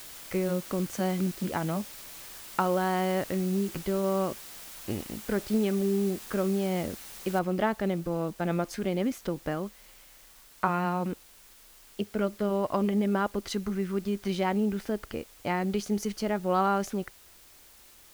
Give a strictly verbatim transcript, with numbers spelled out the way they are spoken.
k konce hnutí ANO, ale nikdo proti němu, kromě Iva Vondráka nebo pana Matsury, nevystoupil. A i proto on nemá potřebu vyvodit žádný důsledky. Já, když jsem si včera volala s něk-